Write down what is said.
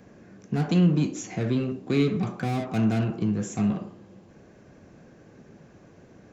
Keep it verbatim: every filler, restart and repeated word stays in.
Nothing beats having Kueh Bakar Pandan in the summer.